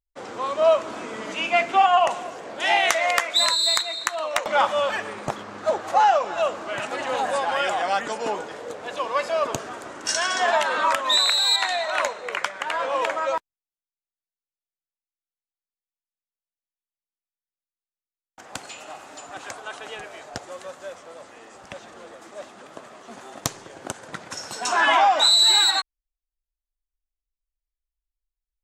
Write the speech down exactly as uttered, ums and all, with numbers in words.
Sì, Checco! Eh, grande Checco! Oh, oh! Vai solo, vai solo! Lascia dietro più. Non a destra, no. Lascia